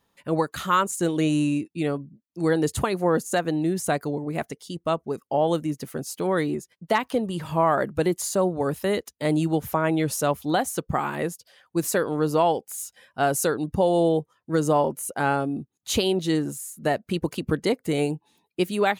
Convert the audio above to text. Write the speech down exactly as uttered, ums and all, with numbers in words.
And we're constantly, you know, we're in this twenty-four seven news cycle where we have to keep up with all of these different stories. That can be hard, but it's so worth it. And you will find yourself less surprised with certain results, uh, certain poll results, um, changes that people keep predicting if you actually